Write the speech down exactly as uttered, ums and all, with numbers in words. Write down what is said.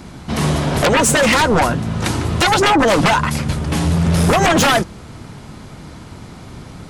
And once they had one, there was no going back. No one tried